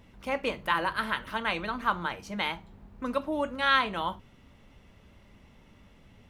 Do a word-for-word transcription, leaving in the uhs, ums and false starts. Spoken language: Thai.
แค่เปลี่ยนจานแล้วอาหารข้างในไม่ต้องทำใหม่ใช่ไหมมึงก็พูดง่ายเนาะ